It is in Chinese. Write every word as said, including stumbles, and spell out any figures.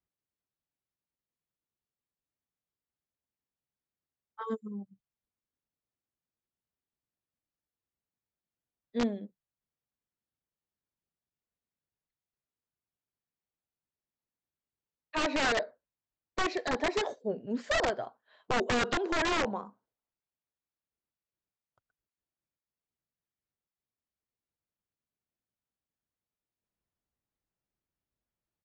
哦。嗯。它是它是呃，它是红色的，我呃，东坡肉吗？